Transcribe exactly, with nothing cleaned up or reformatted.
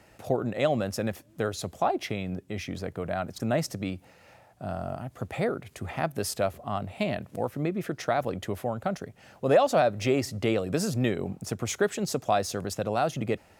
important ailments. And if there are supply chain issues that go down, it's nice to be uh, prepared to have this stuff on hand, or for maybe if you're traveling to a foreign country. Well, they also have Jase Daily. This is new. It's a prescription supply service that allows you to get